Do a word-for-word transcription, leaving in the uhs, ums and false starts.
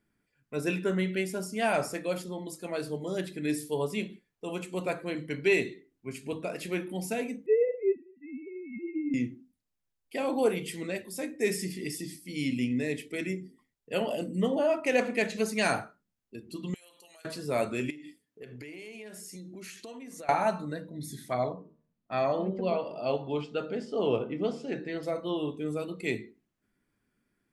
Mas ele também pensa assim: ah, você gosta de uma música mais romântica nesse forrozinho? Então eu vou te botar com M P B? Vou te botar. Tipo, ele consegue ter. Que é o algoritmo, né? Consegue ter esse, esse feeling, né? Tipo, ele. É um- não é aquele aplicativo assim, ah, é tudo meio automatizado. Ele é bem assim, customizado, né? Como se fala, Muito ao, bom. ao, ao gosto da pessoa. E você, tem usado, tem usado o quê?